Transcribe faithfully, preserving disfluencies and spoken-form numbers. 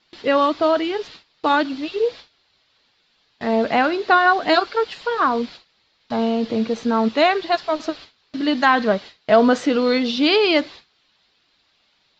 Eu autorizo, pode vir. É, é, então, é, é o que eu te falo. Tem, tem que assinar um termo de responsabilidade. Vai. É uma cirurgia,